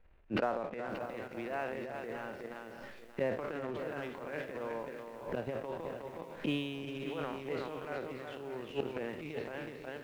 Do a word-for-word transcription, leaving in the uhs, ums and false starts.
rapeando actividades, y deporte me gusta también correr, pero lo hacía poco. Y bueno, eso claro tiene sus, sus beneficios también.